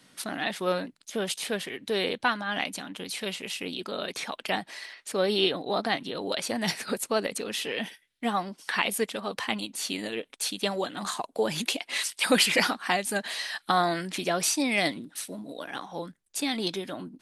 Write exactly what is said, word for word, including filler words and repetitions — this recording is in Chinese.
分来说，这确实对爸妈来讲，这确实是一个挑战。所以我感觉我现在所做的就是让孩子之后叛逆期的期间我能好过一点，就是让孩子嗯比较信任父母，然后建立这种